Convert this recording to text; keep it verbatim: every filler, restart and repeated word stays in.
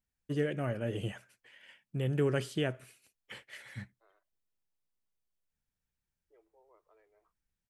เยอะ ๆ หน่อย อะไรอย่างเงี้ย เน้นดูแล้วเครียด อย่างพวกแบบอะไรนะ